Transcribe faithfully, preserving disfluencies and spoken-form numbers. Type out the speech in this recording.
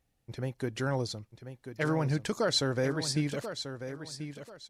to make good journalism. To make good Everyone journalism. who took our survey Everyone received, took a, our survey received a